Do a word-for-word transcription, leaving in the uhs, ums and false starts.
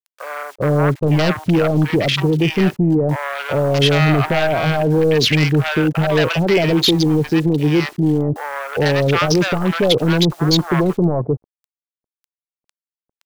तो किया, उनकी अपग्रेडेशन की है और हमेशा हर डिस्ट्रिक्ट हर हर लेवल पे यूनिवर्सिटीज में विजिट किए हैं और आगे चांस है उन्होंने स्टूडेंट्स को बहुत मौके